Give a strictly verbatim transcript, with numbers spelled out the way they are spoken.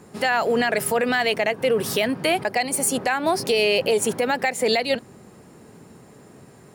Una reforma de carácter urgente. Acá necesitamos que el sistema carcelario